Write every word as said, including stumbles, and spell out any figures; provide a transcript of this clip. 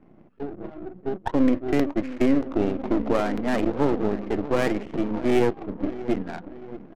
komite zishinzwe kurwanya ihohoterwa rishingiye ku gitsina